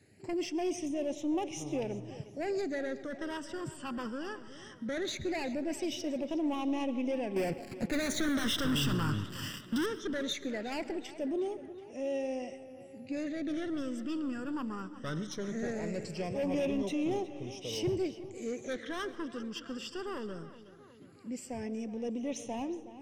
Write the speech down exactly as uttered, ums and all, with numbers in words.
Konuşmayı sizlere sunmak istiyorum. on yedi Aralık'ta operasyon sabahı Barış Güler, babası İçişleri Bakanı Muammer Güler arıyor. Operasyon başlamış ama. Diyor ki Barış Güler, altı buçukta bunu e, görebilir miyiz bilmiyorum ama ben hiç öyle e, anlatacağım o görüntüyü şimdi e, ekran kurdurmuş Kılıçdaroğlu. Bir saniye bulabilirsem.